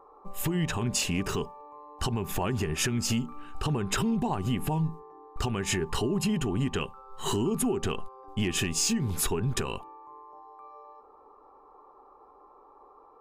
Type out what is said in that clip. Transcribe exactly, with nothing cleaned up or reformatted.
非常奇特。他们繁衍生息，他们称霸一方，他们是投机主义者、合作者，也是幸存者。